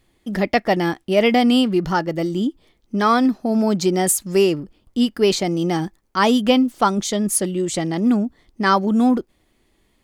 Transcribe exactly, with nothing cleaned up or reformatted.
ಈ ಘಟಕನ ಎರಡನೇ ವಿಭಾಗದಲ್ಲಿ ನಾನ್-ಹೋಮೋಜಿನಸ್ ವೇವ್ ಈಕ್ವೇಶನ್ನಿನ ಐಗೆನ್ ಫಂಕ್ಷನ್ ಸೊಲ್ಯೂಶನ್ ಅನ್ನು ನಾವು ನೋಡು